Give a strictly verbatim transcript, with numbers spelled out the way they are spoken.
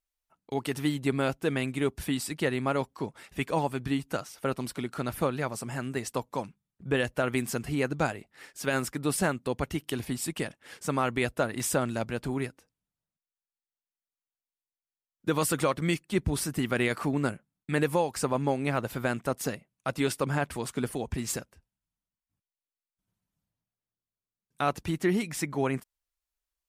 Och ett videomöte med en grupp fysiker i Marocko fick avbrytas för att de skulle kunna följa vad som hände i Stockholm, berättar Vincent Hedberg, svensk docent och partikelfysiker som arbetar i CERN-laboratoriet. Det var såklart mycket positiva reaktioner, men det var också vad många hade förväntat sig, att just de här två skulle få priset. Att Peter Higgs igår inte